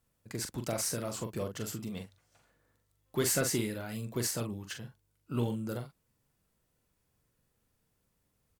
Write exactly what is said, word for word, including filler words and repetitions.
che sputasse la sua pioggia su di me. Questa sera, in questa luce, Londra